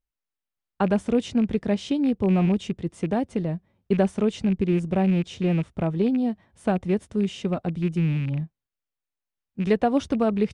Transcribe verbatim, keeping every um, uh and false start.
О досрочном прекращении полномочий председателя и досрочном переизбрании членов правления соответствующего объединения. Для того, чтобы облегчить